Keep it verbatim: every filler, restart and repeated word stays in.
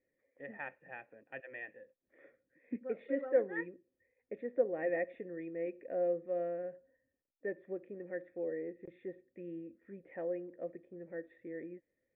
It has to happen. I demand it. What, it's just a re- It's just a live action remake of. Uh, that's what Kingdom Hearts four is. It's just the retelling of the Kingdom Hearts series.